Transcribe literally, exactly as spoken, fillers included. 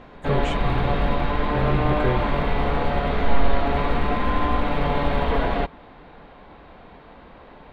Coach. Okay.